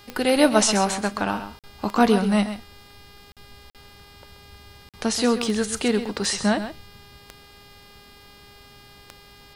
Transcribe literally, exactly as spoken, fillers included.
くれれば幸せだからわかるよね。私を傷つけることしない？